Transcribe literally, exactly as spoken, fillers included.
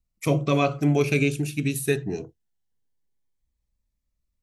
Çok da vaktim boşa geçmiş gibi hissetmiyorum.